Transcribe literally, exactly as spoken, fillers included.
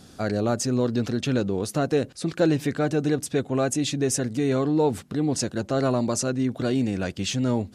a relațiilor dintre cele două state sunt calificate drept speculații și de Sergei Orlov, primul secretar al ambasadei Ucrainei la Chișinău.